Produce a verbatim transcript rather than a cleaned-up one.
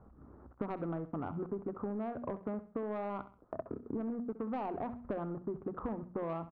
så hade man ju sådana musiklektioner. Och sen så, jag minns det så väl, efter en musiklektion så